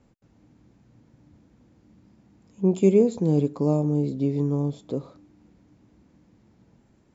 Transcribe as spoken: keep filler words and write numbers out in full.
интересная реклама из девяностых